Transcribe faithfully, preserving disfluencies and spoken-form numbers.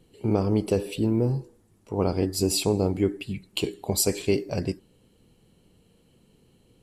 Marmita Films pour la réalisation d'un biopic consacré à l'écrivain.